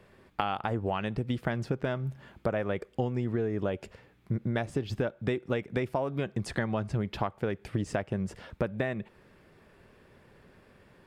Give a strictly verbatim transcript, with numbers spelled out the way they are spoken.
uh, I wanted to be friends with them, but I like only really like messaged the they like they followed me on Instagram once and we talked for like three seconds, but then